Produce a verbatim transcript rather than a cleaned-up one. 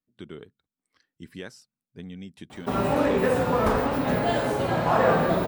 to do it? If yes, then you need to tune in.